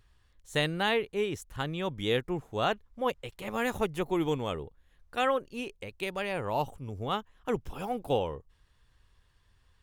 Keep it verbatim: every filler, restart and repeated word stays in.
চেন্নাইৰ এই স্থানীয় বিয়েৰটোৰ সোৱাদ মই একেবাৰে সহ্য কৰিব নোৱাৰো কাৰণ ই একেবাৰে ৰস নোহোৱা আৰু ভয়ংকৰ।